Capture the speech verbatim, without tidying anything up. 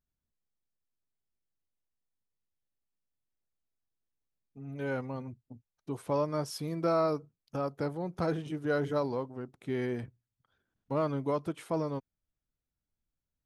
É, mano, tô falando assim, dá, dá até vontade de viajar logo, velho, porque, mano, igual eu tô te falando,